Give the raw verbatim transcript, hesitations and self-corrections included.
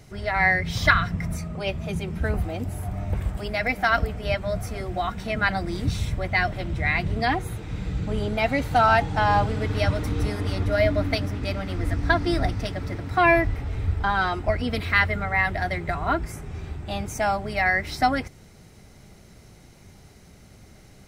We are shocked with his improvements. We never thought we'd be able to walk him on a leash without him dragging us. We never thought uh, we would be able to do the enjoyable things we did when he was a puppy, like take him to the park, um, or even have him around other dogs. And so we are so excited.